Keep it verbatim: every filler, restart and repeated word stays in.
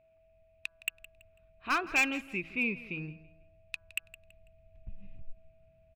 Hanka no si finfin.